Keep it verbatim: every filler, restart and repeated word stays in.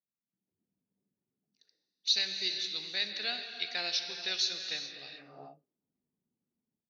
Cent fills d'un ventre i cadascú té el seu temple.